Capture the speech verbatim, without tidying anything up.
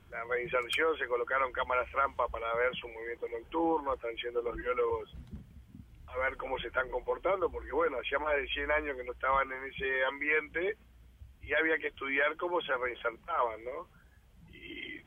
la reinserción, se colocaron cámaras trampa para ver su movimiento nocturno, están yendo los biólogos a ver cómo se están comportando, porque bueno, hacía más de cien años que no estaban en ese ambiente y había que estudiar cómo se reinsertaban, ¿no? Y